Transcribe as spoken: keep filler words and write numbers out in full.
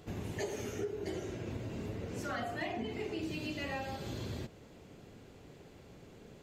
सांस भरने पे पीछे की तरफ।